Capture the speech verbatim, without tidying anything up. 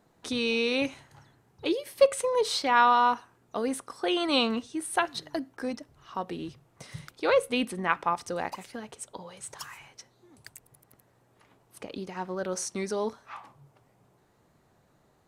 Q. Are you fixing the shower? Oh, he's cleaning. He's such a good hubby. He always needs a nap after work. I feel like he's always tired. Let's get you to have a little snoozle.